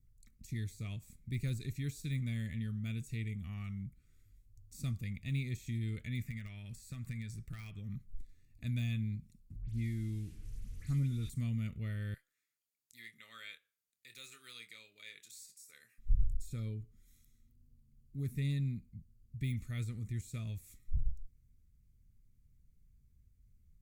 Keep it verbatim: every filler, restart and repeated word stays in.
to yourself. Because if you're sitting there and you're meditating on something, any issue, anything at all, something is the problem, and then you come into this moment where you ignore it, it doesn't really go away. It just sits there. So within being present with yourself,